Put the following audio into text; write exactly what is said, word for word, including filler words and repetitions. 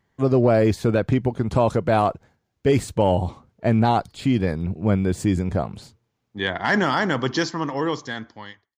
of the way so that people can talk about baseball and not cheating when the season comes. Yeah, I know, I know. But just from an Orioles standpoint,